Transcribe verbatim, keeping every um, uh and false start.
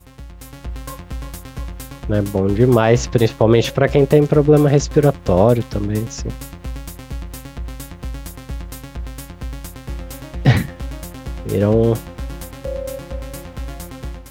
É bom demais, principalmente para quem tem problema respiratório também, assim. Viram